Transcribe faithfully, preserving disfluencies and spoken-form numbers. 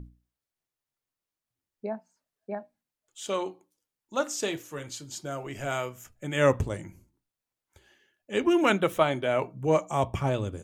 Yes. Yeah. So let's say, for instance, now we have an airplane. And we wanted to find out what our pilot